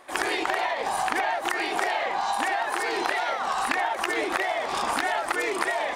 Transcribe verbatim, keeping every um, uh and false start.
Yes, we did! Yes, we did! Yes, we did! Yes, we did!